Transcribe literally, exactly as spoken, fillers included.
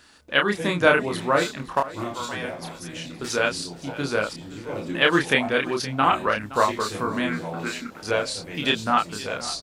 Everything that it was right and proper for man in his position to possess, he possessed, and everything that it was not right and proper for man in his position to possess, he did not possess.